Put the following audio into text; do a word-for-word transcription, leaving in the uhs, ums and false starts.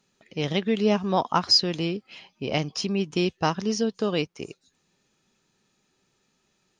est régulièrement harcelé et intimidé par les autorités.